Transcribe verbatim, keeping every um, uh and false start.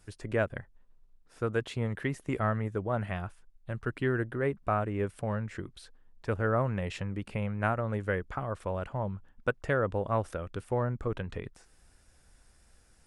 together, so that she increased the army the one half, and procured a great body of foreign troops, till her own nation became not only very powerful at home, but terrible also to foreign potentates.